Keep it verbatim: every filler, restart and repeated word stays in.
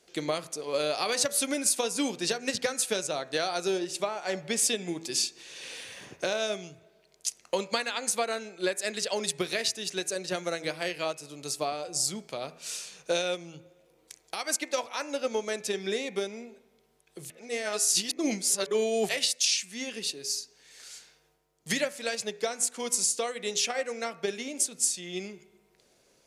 gemacht, aber ich habe es zumindest versucht. Ich habe nicht ganz versagt, ja. Also ich war ein bisschen mutig. Ähm, und meine Angst war dann letztendlich auch nicht berechtigt. Letztendlich haben wir dann geheiratet und das war super. Ähm, aber es gibt auch andere Momente im Leben, wenn es echt schwierig ist. Wieder vielleicht eine ganz kurze Story, die Entscheidung nach Berlin zu ziehen,